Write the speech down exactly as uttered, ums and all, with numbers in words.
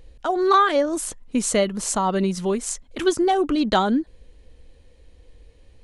"Oh, Miles," he said with sob in his voice, "it was nobly done."